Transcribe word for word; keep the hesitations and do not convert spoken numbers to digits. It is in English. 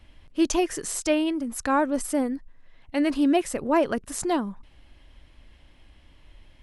He takes it stained and scarred with sin, and then he makes it white like the snow.